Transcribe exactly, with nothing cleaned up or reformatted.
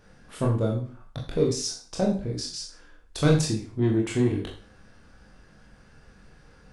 From them, a pace, ten paces, twenty we retreated.